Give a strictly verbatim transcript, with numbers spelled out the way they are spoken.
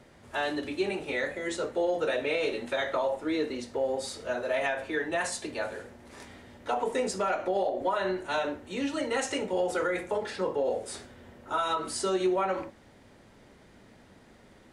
In the beginning here, here's a bowl that I made. In fact, all three of these bowls uh, that I have here nest together. A couple things about a bowl. One, um, usually nesting bowls are very functional bowls. Um, so you want to